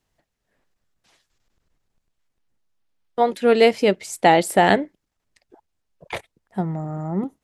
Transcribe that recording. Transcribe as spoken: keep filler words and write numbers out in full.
Ctrl F yap istersen. Tamam.